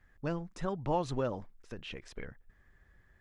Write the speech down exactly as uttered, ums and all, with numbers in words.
"Well, tell Boswell," said Shakespeare.